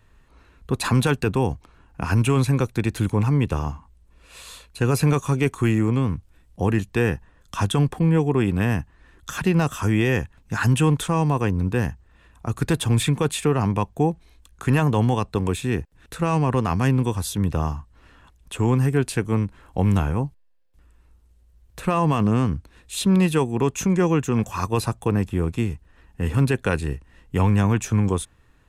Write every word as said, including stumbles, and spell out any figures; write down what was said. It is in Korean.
또 잠잘 때도 안 좋은 생각들이 들곤 합니다. 제가 생각하기에 그 이유는 어릴 때 가정폭력으로 인해 칼이나 가위에 안 좋은 트라우마가 있는데 아, 그때 정신과 치료를 안 받고 그냥 넘어갔던 것이 트라우마로 남아있는 것 같습니다. 좋은 해결책은 없나요? 트라우마는 심리적으로 충격을 준 과거 사건의 기억이 현재까지 영향을 주는 것,